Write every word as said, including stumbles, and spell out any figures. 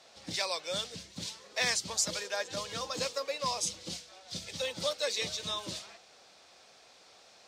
dialogando. É responsabilidade da União, mas é também nossa. Então, enquanto a gente não